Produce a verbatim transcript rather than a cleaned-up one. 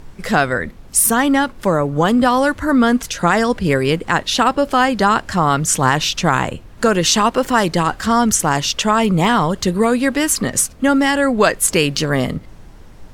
Covered. Sign up for a one dollar per month trial period at shopify.com slash try. Go to shopify.com slash try now to grow your business, no matter what stage you're in.